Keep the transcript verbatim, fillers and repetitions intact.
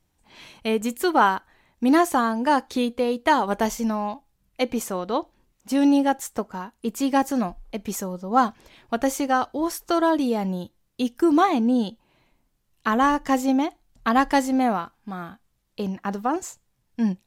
えー、実は皆さんが聞いていた私のエピソード、じゅうにがつとかいちがつのエピソードは、私がオーストラリアに行く前に、あらかじめ、あらかじめは、まあ、in advance、うん、